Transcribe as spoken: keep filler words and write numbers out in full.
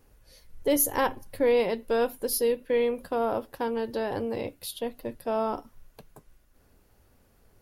This Act created both the Supreme Court of Canada and the Exchequer Court.